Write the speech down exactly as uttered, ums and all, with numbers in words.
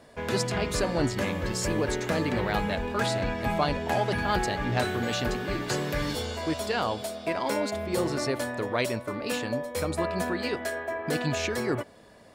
Just type someone's name to see what's trending around that person and find all the content you have permission to use. With Delve, it almost feels as if the right information comes looking for you, making sure you're